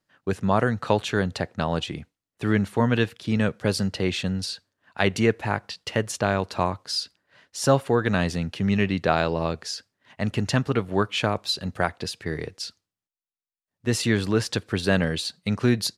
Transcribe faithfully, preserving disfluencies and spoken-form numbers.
with modern culture and technology through informative keynote presentations, idea-packed TED-style talks, self-organizing community dialogues, and contemplative workshops and practice periods. This year's list of presenters includes